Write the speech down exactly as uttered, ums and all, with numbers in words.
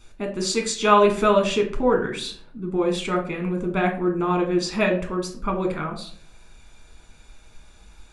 At the Six Jolly Fellowship Porters, the boy struck in with a backward nod of his head towards the public house.